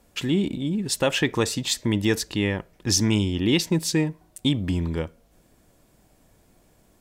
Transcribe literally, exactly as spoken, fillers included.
Шли и ставшие классическими детские «Змеи и лестницы» и «Бинго».